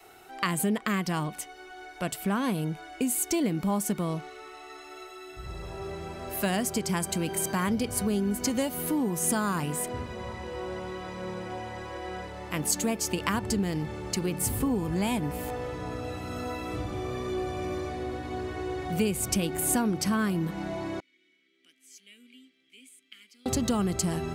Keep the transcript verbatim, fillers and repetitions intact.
as an adult, but flying is still impossible. First, it has to expand its wings to their full size and stretch the abdomen to its full length. This takes some time, but slowly this adult Odonata